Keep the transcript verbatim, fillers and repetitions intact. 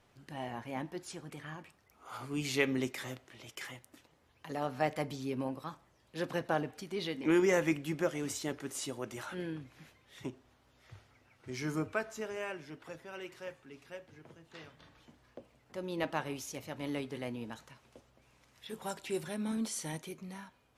Beurre et un peu de sirop d'érable. Oh oui, j'aime les crêpes, les crêpes. Alors va t'habiller, mon grand. Je prépare le petit déjeuner. Oui, oui, avec du beurre et aussi un peu de sirop d'érable. Mm. Mais je veux pas de céréales, je préfère les crêpes. Les crêpes, je préfère. Tommy n'a pas réussi à fermer l'œil de la nuit, Martha. Je crois que tu es vraiment une sainte, Edna.